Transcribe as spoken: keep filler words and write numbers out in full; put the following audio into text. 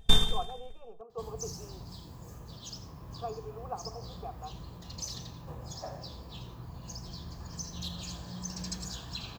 ก่อนหน้านี้ก็เห็นทำตัวปกติดีใครจะไปรู้หลังว่าเขาคิดแบบนั้น